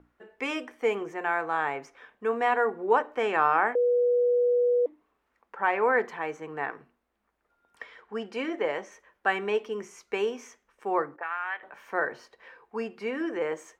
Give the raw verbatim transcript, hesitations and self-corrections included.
The big things in our lives, no matter what they are, prioritizing them. We do this by making space for God first. We do this